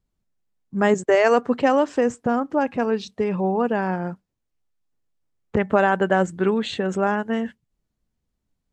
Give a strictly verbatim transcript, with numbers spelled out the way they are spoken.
Mas dela, porque ela fez tanto aquela de terror, a temporada das bruxas lá, né?